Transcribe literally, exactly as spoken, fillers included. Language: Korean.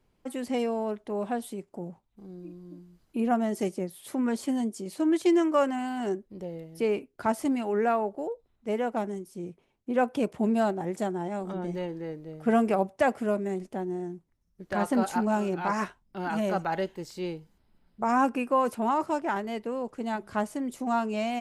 해주세요 또 할 수 있고 음, 이러면서 이제 숨을 쉬는지 숨 쉬는 거는 네. 이제 가슴이 올라오고 내려가는지 이렇게 보면 알잖아요. 아, 근데 네네네. 그런 게 없다 그러면 일단은 일단 가슴 아까, 아, 중앙에 아, 막, 아, 아까 예, 말했듯이, 막 이거 정확하게 안 해도 그냥 가슴 중앙에